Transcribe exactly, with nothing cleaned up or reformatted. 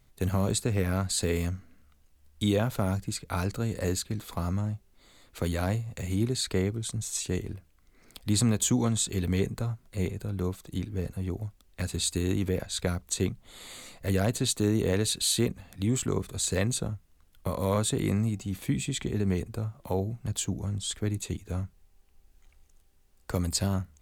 Den højeste herre sagde: I er faktisk aldrig adskilt fra mig, for jeg er hele skabelsens sjæl. Ligesom naturens elementer, æter, luft, ild, vand og jord, er til stede i hver skabt ting, er jeg til stede i alles sind, livsluft og sanser, og også inde i de fysiske elementer og naturens kvaliteter. Kommentar.